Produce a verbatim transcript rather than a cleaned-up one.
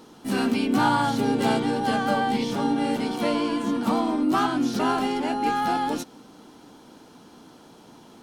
Für mich Marschen, da wird der Flug nicht unnötig wesen. Oh Mann, schade, der Blick verpusst.